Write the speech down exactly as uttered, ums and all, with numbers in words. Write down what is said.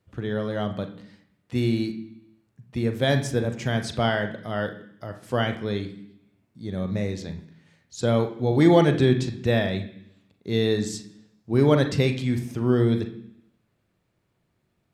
pretty early on, but the the events that have transpired are are frankly, you know, amazing. So what we want to do today is we want to take you through the